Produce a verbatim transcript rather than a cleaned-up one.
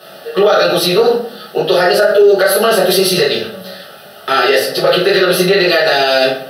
keluarkan kursi itu untuk hanya satu customer, satu sesi saja. Ah, yes, coba kita kena bersedia dengan uh,